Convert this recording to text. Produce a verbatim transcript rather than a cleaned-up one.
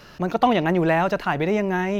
มันก็ต้องอย่างนั้นอยู่แล้วจะถ่ายไปได้ยังไง